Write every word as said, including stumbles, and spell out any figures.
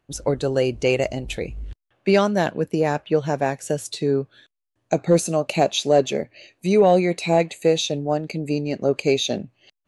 or delayed data entry. Beyond that, with the app, you'll have access to a personal catch ledger. View all your tagged fish in one convenient location.